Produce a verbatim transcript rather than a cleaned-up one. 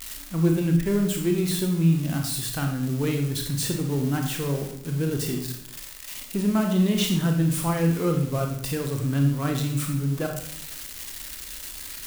and with an appearance really so mean as to stand in the way of his considerable natural abilities. His imagination had been fired early by the tales of men rising from the depth